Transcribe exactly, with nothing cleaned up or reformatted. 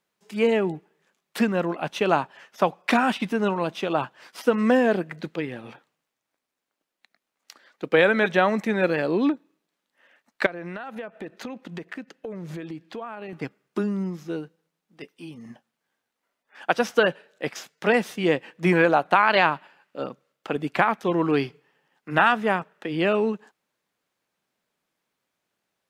eu tânărul acela sau ca și tânărul acela să merg după el. După el mergea un tinerel care n-avea pe trup decât o învelitoare de pânză de in. Această expresie din relatarea uh, predicatorului n-avea pe el